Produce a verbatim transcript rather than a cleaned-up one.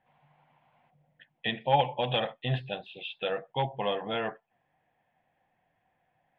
In all other instances the copular verb